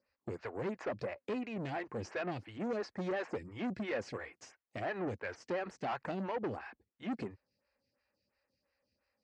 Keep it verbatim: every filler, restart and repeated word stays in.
with rates up to eighty-nine percent off U S P S and U P S rates. And with the Stamps dot com mobile app, you can